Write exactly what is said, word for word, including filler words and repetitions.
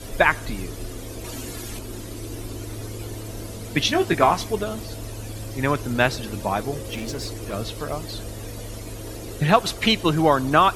back to you. But you know what the gospel does? You know what the message of the Bible, Jesus, does for us? It helps people who are not